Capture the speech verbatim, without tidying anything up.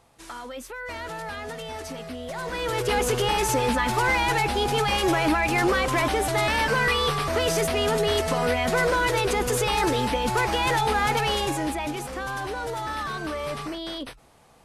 Always forever I love you, take me away with your kisses. I forever keep you in my heart, you're my precious memory. Please just be with me forever, more than just a silly thing. Forget all other reasons and just come along with me.